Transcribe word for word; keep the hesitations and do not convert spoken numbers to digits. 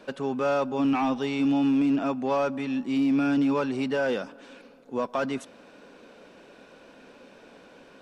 باب عظيم من أبواب الإيمان والهداية. وقد